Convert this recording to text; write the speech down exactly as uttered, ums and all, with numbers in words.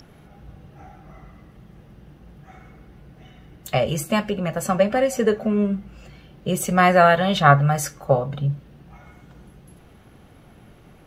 É, isso tem a pigmentação bem parecida com esse mais alaranjado, mais cobre.